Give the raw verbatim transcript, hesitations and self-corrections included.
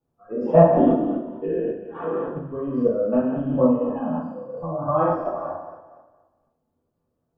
It's hefty. It weighs uh, nineteen point eight pounds. It's on the high side.